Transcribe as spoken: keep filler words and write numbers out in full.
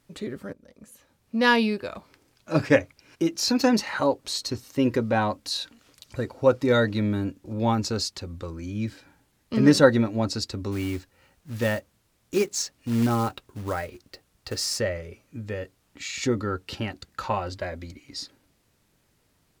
two different things. Now you go. Okay. It sometimes helps to think about like what the argument wants us to believe. And mm-hmm. this argument wants us to believe that it's not right to say that sugar can't cause diabetes.